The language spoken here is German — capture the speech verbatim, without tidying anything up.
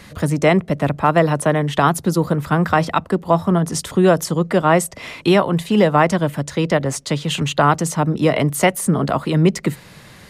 Präsident Petr Pavel hat seinen Staatsbesuch in Frankreich abgebrochen und ist früher zurückgereist. Er und viele weitere Vertreter des tschechischen Staates haben ihr Entsetzen und auch ihr Mitgefühl